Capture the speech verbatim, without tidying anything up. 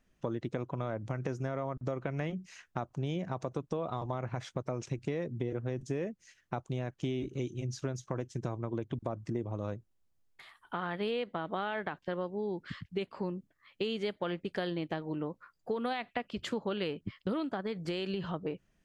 Political কোনো advantage নেওয়ার আমার দরকার নাই। আপনি আপাতত আমার হাসপাতাল থেকে বের হয়ে যে আপনি আর কি এই ইন্স্যুরেন্স ফ্রডের চিন্তা ভাবনাগুলো একটু বাদ দিলেই ভালো হয়। আরে বাবা ডাক্তারবাবু, দেখুন এই যে পলিটিক্যাল নেতাগুলো, কোনো একটা কিছু হলে ধরুন তাদের জেলই হবে,